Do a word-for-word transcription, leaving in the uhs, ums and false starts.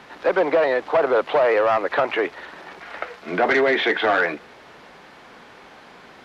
They've been getting quite a bit of play around the country. W A six R in.